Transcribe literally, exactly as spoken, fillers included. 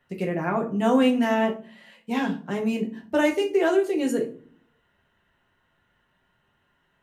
to get it out, knowing that, yeah, I mean, but I think the other thing is that